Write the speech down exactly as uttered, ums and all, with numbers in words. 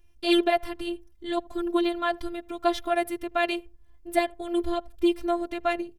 এই ব্যথাটি লক্ষণগুলির মাধ্যমে প্রকাশ করা যেতে পারে, যার অনুভব তীক্ষ্ণ হতে পারে।